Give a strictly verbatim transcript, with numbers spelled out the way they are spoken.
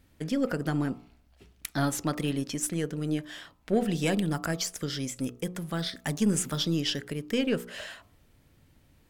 Дело, когда мы смотрели эти исследования по влиянию на качество жизни. Это важ... один из важнейших критериев